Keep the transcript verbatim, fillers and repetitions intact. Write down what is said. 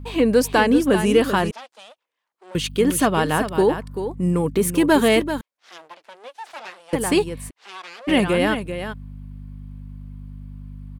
ہندوستانی وزیر خارجہ نے مشکل سوالات کو نوٹس کے بغیر سے رہ گیا۔